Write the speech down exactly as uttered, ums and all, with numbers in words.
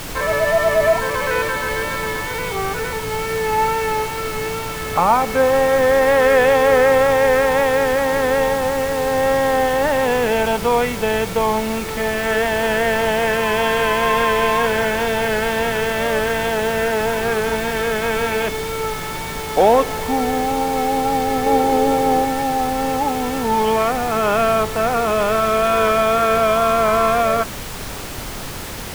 Aber doide donke